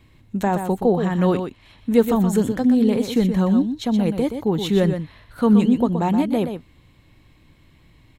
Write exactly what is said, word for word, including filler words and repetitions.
Và phố cổ Hà Nội, việc phỏng dựng các nghi lễ truyền thống trong ngày Tết cổ truyền không những quảng bá nét đẹp